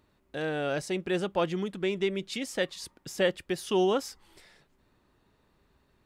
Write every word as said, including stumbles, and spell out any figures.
uh, essa empresa pode muito bem demitir sete, sete pessoas